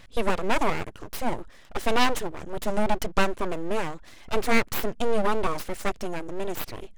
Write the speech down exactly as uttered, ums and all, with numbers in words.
He wrote another article, too, a financial one which alluded to Buntham and Mill, and dropped some innuendos reflecting on the ministry.